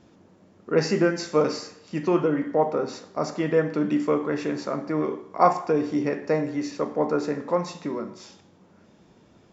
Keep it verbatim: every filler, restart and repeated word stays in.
residents first he told the reporters, asking them to defer questions until after he had thanked his supporters and constituents